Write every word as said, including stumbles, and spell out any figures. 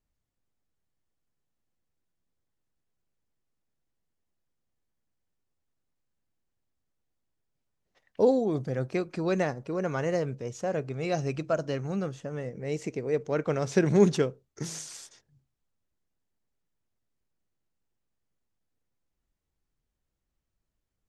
Uh, pero qué, qué buena, qué buena manera de empezar, que me digas de qué parte del mundo, ya me, me dice que voy a poder conocer mucho.